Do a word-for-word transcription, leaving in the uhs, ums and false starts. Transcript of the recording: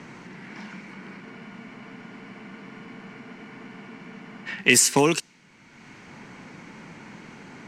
Es folgt